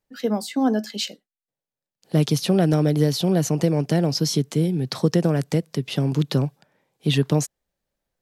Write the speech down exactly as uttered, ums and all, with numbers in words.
prévention à notre échelle. La question de la normalisation de la santé mentale en société me trottait dans la tête depuis un bout de temps, et je pense